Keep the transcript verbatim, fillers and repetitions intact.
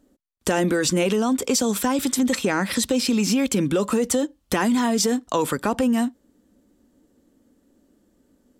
Tuinbeurs Nederland is al vijfentwintig jaar gespecialiseerd in blokhutten, tuinhuizen, overkappingen